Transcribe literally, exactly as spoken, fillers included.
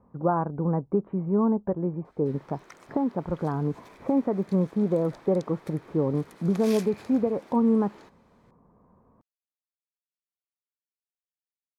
sguardo, una decisione per l'esistenza, senza proclami, senza definitive e austere costrizioni. Bisogna decidere ogni mattina.